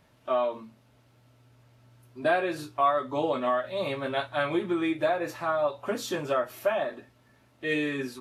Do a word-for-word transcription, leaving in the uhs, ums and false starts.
Um, that is our goal and our aim, and, and we believe that is how Christians are fed, is